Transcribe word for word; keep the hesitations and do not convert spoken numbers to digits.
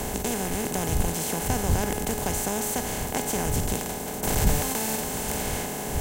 évolue dans les conditions favorables de croissance, a-t-il indiqué.